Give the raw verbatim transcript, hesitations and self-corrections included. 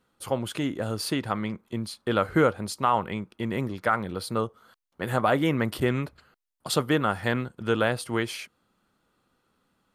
Jeg tror måske, jeg havde set ham en, en, eller hørt hans navn en, en enkelt gang eller sådan noget. Men han var ikke en, man kendte. Og så vinder han The Last Wish.